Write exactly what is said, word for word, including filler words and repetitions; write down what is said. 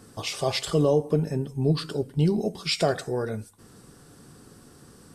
was vastgelopen en moest opnieuw opgestart worden.